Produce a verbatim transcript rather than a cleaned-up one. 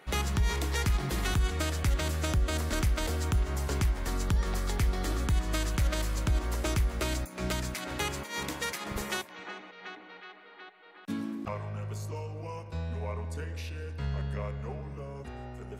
I don't ever slow up, no I don't take shit. I got no love for the